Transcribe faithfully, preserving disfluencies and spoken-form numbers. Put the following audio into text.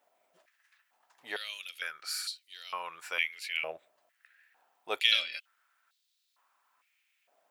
your own events, your own things, you know. Look at... Oh, yeah.